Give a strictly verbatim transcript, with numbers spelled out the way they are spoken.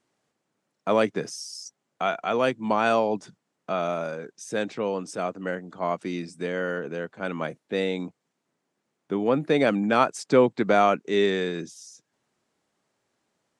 I like this. I, I like mild uh, Central and South American coffees. They're they're kind of my thing. The one thing I'm not stoked about is